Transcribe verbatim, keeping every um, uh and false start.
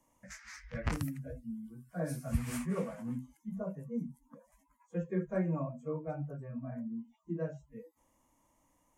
役人たちに訴えるために広場に引き立てていって、そして二人の長官たちの前に引き出して、